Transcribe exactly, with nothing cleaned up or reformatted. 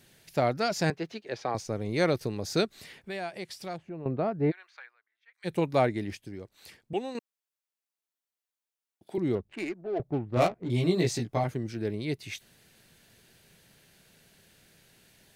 miktarda sentetik esansların yaratılması veya ekstraksiyonunda devrim sayılabilecek metodlar geliştiriyor. Bunun kuruyor ki bu okulda yeni nesil parfümcülerin yetiştiği